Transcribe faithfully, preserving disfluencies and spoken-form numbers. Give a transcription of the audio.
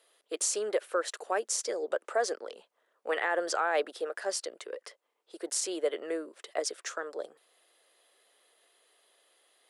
It seemed at first quite still, but presently, when Adam's eye became accustomed to it, he could see that it moved as if trembling.